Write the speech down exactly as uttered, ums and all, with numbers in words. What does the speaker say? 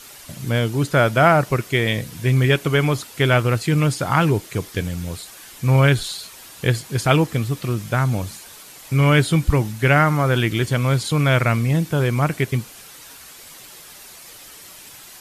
Me gusta dar porque de inmediato vemos que la adoración no es algo que obtenemos, no es, es, es algo que nosotros damos, no es un programa de la iglesia, no es una herramienta de marketing.